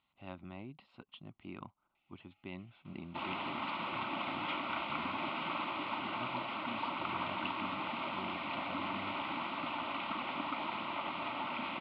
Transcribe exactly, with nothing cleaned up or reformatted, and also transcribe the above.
To have made such an appeal would have been from the individuals to